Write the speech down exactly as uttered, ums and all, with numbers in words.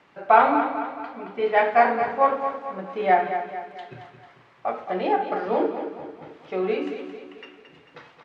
Pam, meter a carne forte, meter a obtenir, presunto, chouriço.